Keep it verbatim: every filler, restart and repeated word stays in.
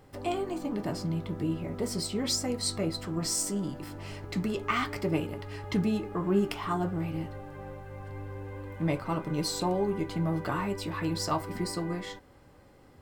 anything that doesn't need to be here. This is your safe space to receive, to be activated, to be recalibrated. You may call upon your soul, your team of guides, your higher self if you so wish.